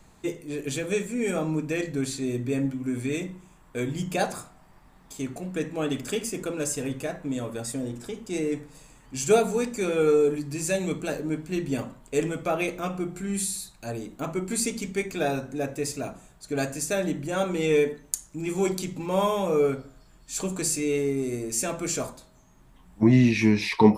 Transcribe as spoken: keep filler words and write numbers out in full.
Et j'avais vu un modèle de chez B M W, euh, l'i quatre, qui est complètement électrique. C'est comme la série quatre, mais en version électrique. Et je dois avouer que le design me, pla me plaît bien. Elle me paraît un peu plus, allez, un peu plus équipée que la, la Tesla. Parce que la Tesla, elle est bien, mais niveau équipement, euh, je trouve que c'est c'est un peu short. Oui, je, je comprends.